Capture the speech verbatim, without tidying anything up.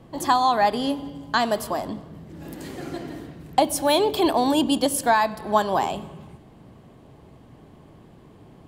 I can tell already, I'm a twin. A twin can only be described one way.